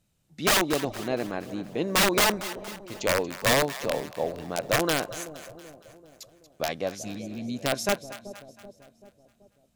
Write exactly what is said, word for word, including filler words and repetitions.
بیاید و هنر مردی بنمایم که جایگاه جایگاه مردان است. و اگر زیری میترسد